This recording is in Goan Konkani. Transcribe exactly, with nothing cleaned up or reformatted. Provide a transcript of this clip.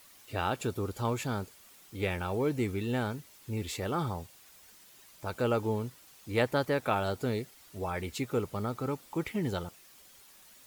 ह्या चतुर्थांशांत येणावळ देंविल्ल्यान निर्शेलां हांव. ताका लागून येता त्या काळांतय वाडीची कल्पना करप कठीण जालां.